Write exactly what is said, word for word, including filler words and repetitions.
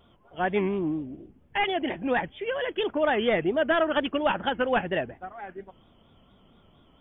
غادي يعني غادي نحزن واحد شويه، ولكن الكره هي هذه، ما ضروري غادي يكون واحد خاسر واحد رابح.